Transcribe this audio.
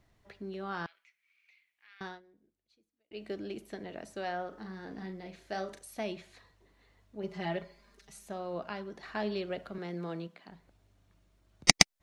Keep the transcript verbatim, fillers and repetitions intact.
helping you out. Um, she's a very good listener as well, and, and I felt safe with her. So I would highly recommend Monica.